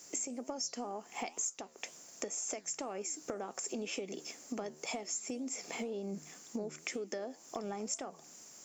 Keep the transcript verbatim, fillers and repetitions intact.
Singapore store had stocked the sex toys products initially, but have since been moved to the online store.